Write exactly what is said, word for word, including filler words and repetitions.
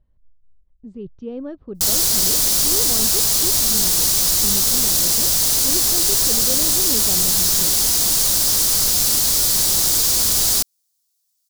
যেতিয়াই মই ফুটবল খেলোঁ, মোৰ মনটো খুব ভাল লাগে। এনেকুৱা লাগে যেন আৰু ভালকৈ খেলিবলৈহে মোৰ জন্ম হৈছিল।